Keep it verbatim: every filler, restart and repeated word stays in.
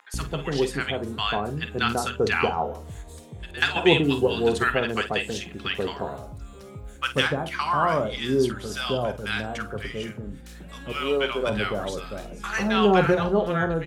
something where she's having fun, fun and, and not, not so doubt. doubt. And that, that will be what will we'll determine if I think she can play Kara. Kara. But, but that, that Kara is herself in that interpretation. A little bit on the Dower side. I know, but I don't want her to